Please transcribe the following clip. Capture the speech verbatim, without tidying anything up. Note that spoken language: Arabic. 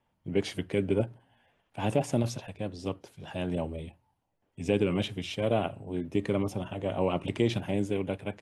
اللي بيكشف الكذب ده. فهتحصل نفس الحكايه بالظبط في الحياه اليوميه. ازاي تبقى ماشي في الشارع ويديك كده مثلا حاجه او ابلكيشن هينزل يقول لك